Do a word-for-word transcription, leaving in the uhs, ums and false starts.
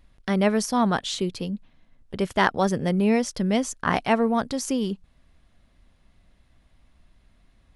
I never saw much shooting, but if that wasn't the nearest to miss I ever want to see.